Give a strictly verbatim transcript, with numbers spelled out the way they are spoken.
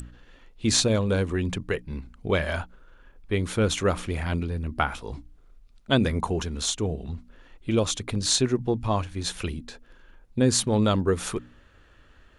he sailed over into Britain, where, being first roughly handled in a battle, and then caught in a storm, he lost a considerable part of his fleet, no small number of foot